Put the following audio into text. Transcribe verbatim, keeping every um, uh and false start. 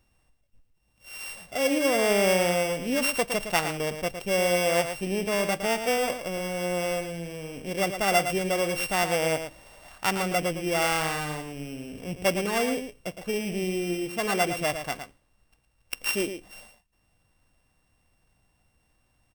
E io, io sto chattando perché ho finito da poco, ehm, in realtà l'azienda dove stavo ha mandato via mm, un po' di noi e quindi sono alla ricerca. Sì,